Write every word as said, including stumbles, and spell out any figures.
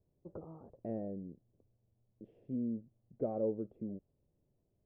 Oh, God. And she got over to